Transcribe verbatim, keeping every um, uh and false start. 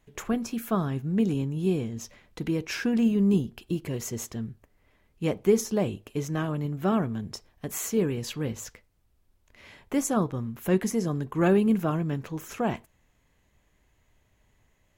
twenty-five million years to be a truly unique ecosystem. Yet this lake is now an environment at serious risk. This album focuses on the growing environmental threat